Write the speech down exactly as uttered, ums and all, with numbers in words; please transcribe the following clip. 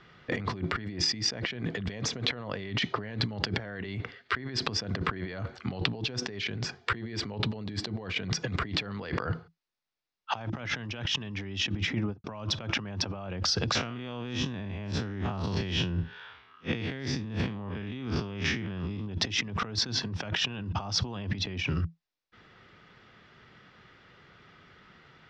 include previous C-section, advanced maternal age, grand multiparity, previous placenta previa, multiple gestations, previous multiple-induced abortions, and preterm labor. High-pressure injection injuries should be treated with broad-spectrum antibiotics. Extremity elevation and hand-surgery elevation. A very significant morbidity with delayed treatment leading to tissue necrosis, infection, and possible amputation.